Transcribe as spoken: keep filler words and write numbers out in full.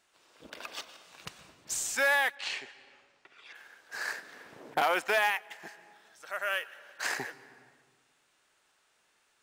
Sick! How was that? It's all right.